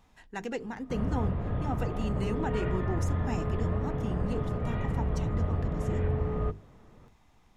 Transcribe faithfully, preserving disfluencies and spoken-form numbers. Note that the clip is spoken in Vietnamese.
là cái bệnh mãn tính rồi. Nhưng mà vậy thì nếu mà để bồi bổ sức khỏe cái đường hô hấp thì liệu chúng ta có phòng tránh được không thưa bác sĩ?